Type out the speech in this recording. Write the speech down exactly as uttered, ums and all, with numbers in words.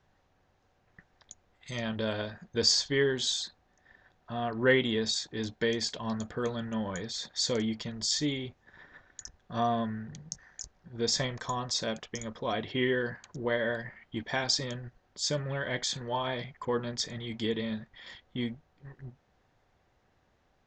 and uh, the sphere's uh, radius is based on the Perlin noise. So you can see um, the same concept being applied here, where you pass in similar x and y coordinates and you get in you